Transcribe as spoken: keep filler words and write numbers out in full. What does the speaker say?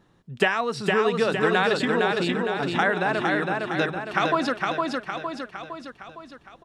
Dallas is Dallas, really good. Dallas, they're not. They're not. They're not. I'm tired of that. I'm tired of that. The Cowboys are Cowboys are Cowboys are Cowboys are Cowboys are Cowboys.